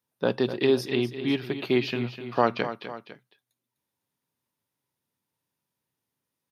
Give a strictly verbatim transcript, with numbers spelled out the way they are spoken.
that it is a beautification project.